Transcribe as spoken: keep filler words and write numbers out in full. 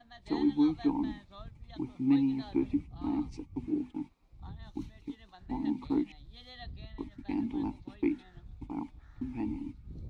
So we moved on with many a furtive glance at the water, which kept on encroaching, with the scandal at the feet of our companion.